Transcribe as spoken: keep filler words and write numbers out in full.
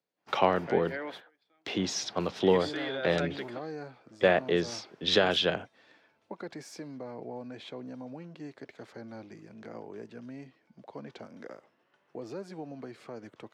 cardboard piece on the floor, and that is Jaja. Wakati Simba waonesha unyama mwingi katika fainali ya ngao ya jamii mkoani Tanga. Wazazi wa Momba Hifadhi kutoka